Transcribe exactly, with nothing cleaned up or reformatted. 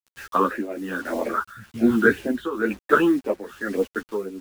a la ciudadanía de Navarra. Un descenso del treinta por ciento respecto del